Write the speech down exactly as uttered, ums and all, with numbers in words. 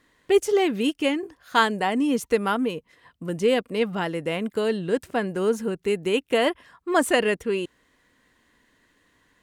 پچھلے week and خاندانی اجتماع میں مجھے اپنے والدین کو لطف اندوز ہوتے دیکھ کر مسرت ہوئی۔